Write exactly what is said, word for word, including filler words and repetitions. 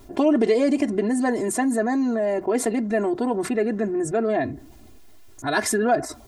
الطرق البدائيه دي كانت بالنسبه للانسان زمان كويسه جدا وطرق مفيده جدا بالنسبه له يعني، على عكس دلوقتي.